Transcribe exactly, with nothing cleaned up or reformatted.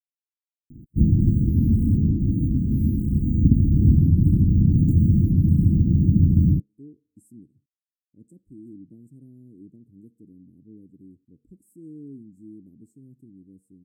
있습니다. 어차피 일반 사람, 일반 관객들은 마블 애들이 뭐 폭스인지 마블 시네마틱 유니버스인지